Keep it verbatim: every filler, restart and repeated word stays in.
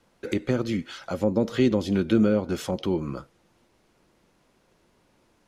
et perdu avant d'entrer dans une demeure de fantôme.